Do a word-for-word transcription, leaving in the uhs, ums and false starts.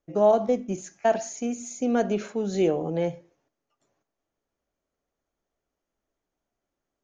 Gode di scarsissima diffusione.